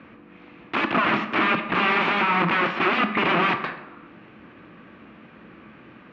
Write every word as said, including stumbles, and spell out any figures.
Перевод.